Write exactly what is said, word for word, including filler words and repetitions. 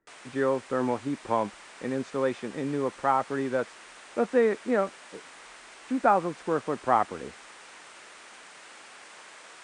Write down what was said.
geothermal heat pump and installation into a property that's, let's say, you know, two thousand square foot property.